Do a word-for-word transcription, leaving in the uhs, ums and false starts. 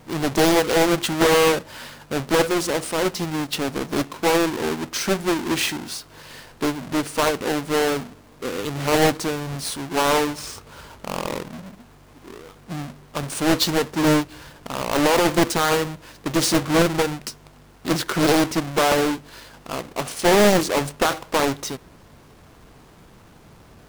in a day and age where uh, brothers are fighting each other. They quarrel over trivial issues. They, they fight over uh, inheritance, wealth. Um, unfortunately, uh, a lot of the time the disagreement is created by um, a phase of backbiting.